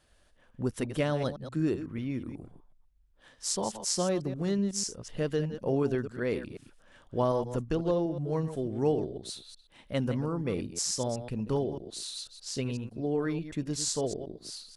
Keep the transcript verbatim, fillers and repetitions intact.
with the gallant good Ryu. Soft sigh the winds of heaven o'er their grave, while the billow mournful rolls, and the mermaid's song condoles, singing glory to the souls